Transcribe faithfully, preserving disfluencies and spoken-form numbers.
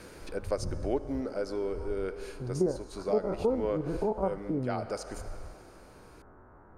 etwas geboten, also äh, das ist sozusagen nicht nur ähm, ja, das Gefühl,